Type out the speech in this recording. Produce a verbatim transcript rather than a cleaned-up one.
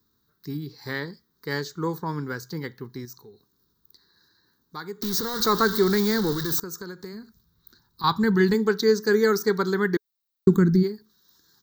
दी है cash flow from investing activities को। बाकी तीसरा और चौथा क्यों नहीं है वो भी डिस्कस कर लेते हैं। आपने बिल्डिंग परचेज करी है और उसके बदले में डिविडेंड कर दिए,